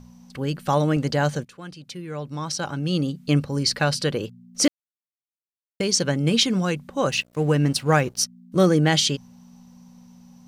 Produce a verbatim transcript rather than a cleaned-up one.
last week following the death of twenty-two-year-old Mahsa Amini in police custody. Since the face of a nationwide push for women's rights, Lily Meshi